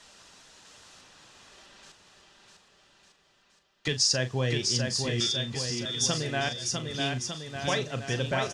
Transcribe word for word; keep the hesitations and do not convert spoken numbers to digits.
Good segue, Good segue into segue, something that something that something that quite a bit about